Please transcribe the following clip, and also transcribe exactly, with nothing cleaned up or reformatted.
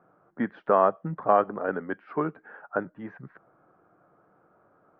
Die Mitgliedstaaten tragen eine Mitschuld an diesem.